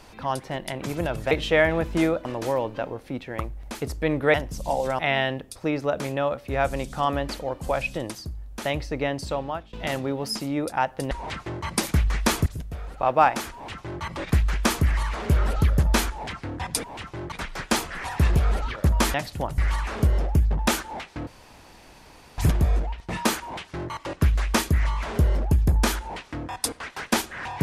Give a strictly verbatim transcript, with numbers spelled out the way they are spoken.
content, and even events, sharing with you on the world that we're featuring. It's been great all around, and please let me know if you have any comments or questions. Thanks again so much, and we will see you at the next. Bye-bye. Next one.